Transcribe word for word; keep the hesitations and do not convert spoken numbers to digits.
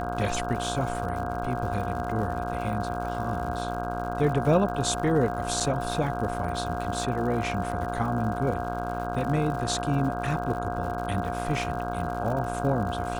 desperate suffering the people had endured at the hands of the Hans, there developed a spirit of self-sacrifice and consideration for the common good that made the scheme applicable and efficient in all forms of